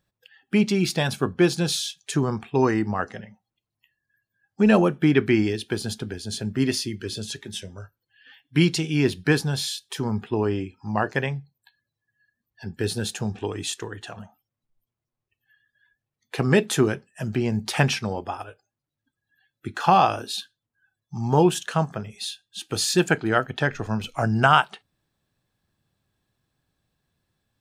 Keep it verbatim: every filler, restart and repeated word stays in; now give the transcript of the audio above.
B two E stands for Business to Employee Marketing. We know what B two B is, business to business, and B two C, business to consumer. B two E is business to employee marketing and business to employee storytelling. Commit to it and be intentional about it, because most companies, specifically architectural firms, are not